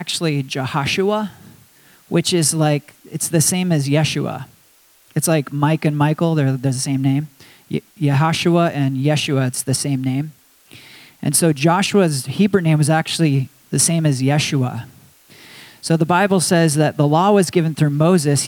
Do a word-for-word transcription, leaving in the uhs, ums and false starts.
actually Jehoshua, which is like, it's the same as Yeshua. It's like Mike and Michael, they're, they're the same name. Ye- Yehoshua and Yeshua, it's the same name. And so Joshua's Hebrew name was actually the same as Yeshua. So the Bible says that the law was given through Moses.